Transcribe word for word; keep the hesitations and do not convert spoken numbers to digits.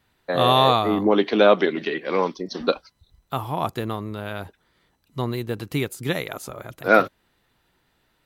ah. eh, i molekylärbiologi eller någonting sånt där. Jaha, att det är någon, eh, någon identitetsgrej alltså helt enkelt. Ja.